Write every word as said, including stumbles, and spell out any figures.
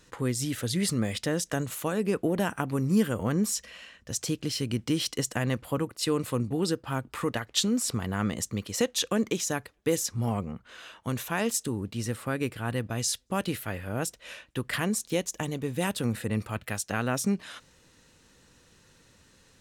Poesie versüßen möchtest, dann folge oder abonniere uns. Das tägliche Gedicht ist eine Produktion von Bose Park Productions. Mein Name ist Miki Sitsch und ich sag bis morgen. Und falls du diese Folge gerade bei Spotify hörst, du kannst jetzt eine Bewertung für den Podcast dalassen.